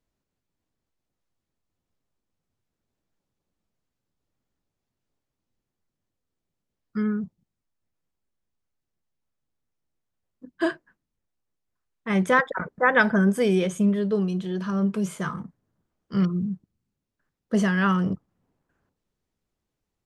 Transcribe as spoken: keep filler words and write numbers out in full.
嗯，哎，家长家长可能自己也心知肚明，只是他们不想，嗯，不想让。